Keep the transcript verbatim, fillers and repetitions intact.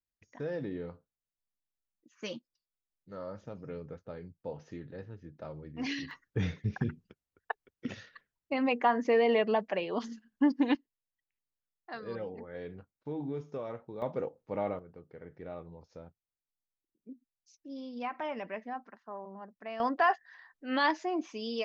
¿Serio? Sí. No, esa pregunta estaba imposible. Esa sí estaba muy difícil. Que me cansé de leer la pregunta. Ah, Pero bueno, bueno, fue un gusto haber jugado, pero por ahora me tengo que retirar a almorzar. sí, ya para la próxima, por favor, preguntas más sencillas.